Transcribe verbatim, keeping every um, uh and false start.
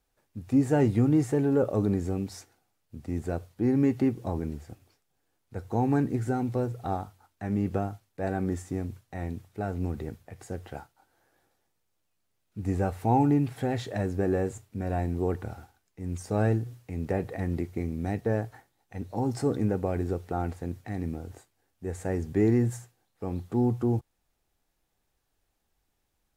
These are unicellular organisms. These are primitive organisms. The common examples are amoeba, paramecium, and plasmodium, et cetera. These are found in fresh as well as marine water, in soil, in dead and decaying matter, and also in the bodies of plants and animals. Their size varies from two to